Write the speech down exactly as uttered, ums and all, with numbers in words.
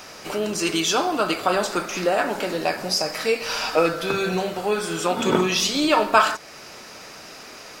Contes et légendes, dans des croyances populaires auxquelles elle a consacré euh, de nombreuses anthologies, en partie